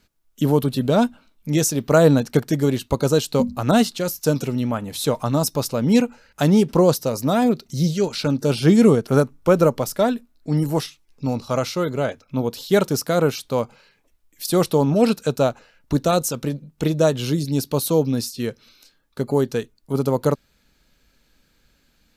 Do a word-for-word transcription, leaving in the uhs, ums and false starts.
И вот у тебя, если правильно, как ты говоришь, показать, что она сейчас центр внимания, все, она спасла мир, они просто знают, ее шантажируют. Вот этот Педро Паскаль, у него, ну, он хорошо играет. Ну вот хер ты скажешь, что все, что он может, это пытаться при- придать жизнеспособности какой-то вот этого картона.